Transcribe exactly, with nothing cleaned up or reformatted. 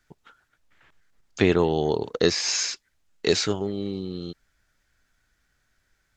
pero es, es un,